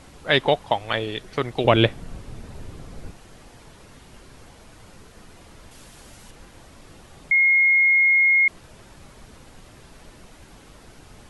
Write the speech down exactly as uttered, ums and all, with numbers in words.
ไอ้ก๊กของไอ้ซุนกวนเลย